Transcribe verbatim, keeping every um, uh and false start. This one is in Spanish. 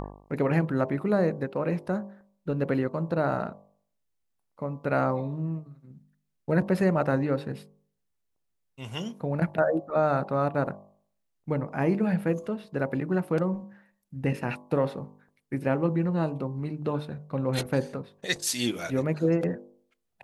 Porque, por ejemplo, la película de, de Thor esta, donde peleó contra, contra un, una especie de matadioses, Ujú. con una espada ahí toda, toda rara. Bueno, ahí los efectos de la película fueron desastrosos. Literal volvieron al dos mil doce con los efectos. Sí, Yo vale. me quedé,